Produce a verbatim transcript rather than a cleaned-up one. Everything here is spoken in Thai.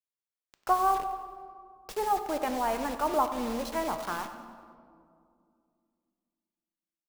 ก็ที่เราคุยกันไว้มันก็บล็อกนี้ไม่ใช่หรอคะ